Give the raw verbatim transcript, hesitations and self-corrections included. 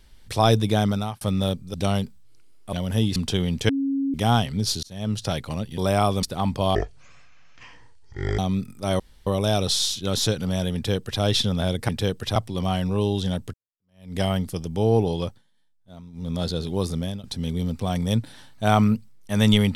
played the game enough and the, the don't, you know, when he used them to interpret the game, this is Sam's take on it, you allow them to umpire. Um, they were allowed a, a certain amount of interpretation, and they had to interpret a couple of the main rules, you know, the man going for the ball or the, um, in those days it was the man, not too many women playing then. Um, and then you